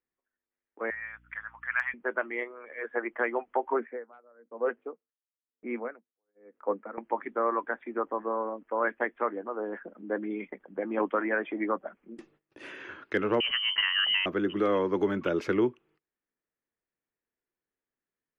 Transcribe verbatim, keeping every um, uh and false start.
pues queremos que la gente también eh, se distraiga un poco y se evada de todo esto. Y bueno, pues, contar un poquito lo que ha sido todo toda esta historia, ¿no? De, de mi de mi autoría de Chirigota. Que nos vamos a una película documental, Selú.